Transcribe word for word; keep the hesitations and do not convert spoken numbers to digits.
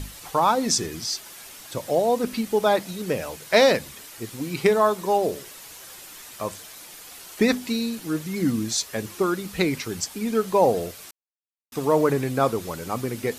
prizes to all the people that emailed. And if we hit our goal of fifty reviews and thirty patrons, either goal, throw in another one. And I'm going to get